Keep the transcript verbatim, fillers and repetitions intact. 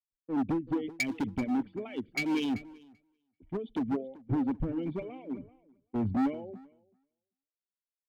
in D J Akademiks life. I mean, first of all, his appearance alone is no